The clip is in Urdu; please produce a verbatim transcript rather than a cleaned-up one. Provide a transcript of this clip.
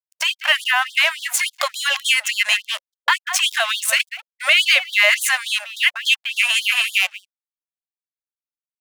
دیکھ رہا ہے مجھے قبولیت یعنی اچھی خبر سے میرے پیر زمین پر ٹک گئے ہیں.